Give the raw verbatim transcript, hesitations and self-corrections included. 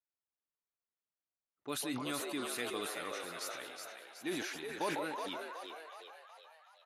После дневки у всех было хорошее настроение. Люди шли бодро и...